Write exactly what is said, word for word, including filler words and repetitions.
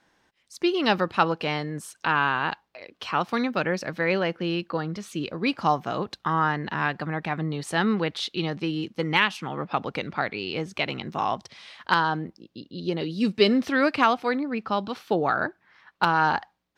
Speaking of Republicans, uh, California voters are very likely going to see a recall vote on uh, Governor Gavin Newsom, which, you know, the the National Republican Party is getting involved. Um, you know, you've been through a California recall before. Uh,